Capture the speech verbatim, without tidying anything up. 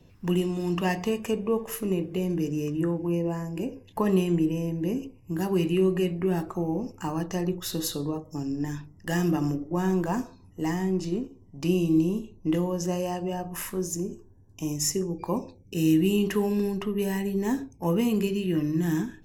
Buli muntu ateekeddwa okufuna eddembe lye ery'obwebange ko n'emirembe nga bwe lyogeddwako awatali kusosolwa kwonna. Gamba mu ggwanga, langi, ddiini, ndowooza ya byabufuzi, ensibuko, ebintu omuntu by'alina oba engeri yonna